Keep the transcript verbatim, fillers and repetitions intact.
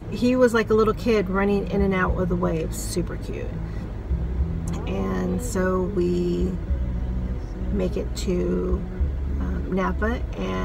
he was like a little kid running in and out of the waves, super cute. And so we make it to um, Napa, and